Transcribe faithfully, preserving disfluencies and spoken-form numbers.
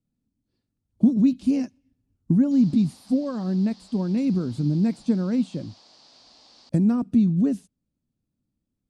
We can't really be for our next door neighbors and the next generation and not be with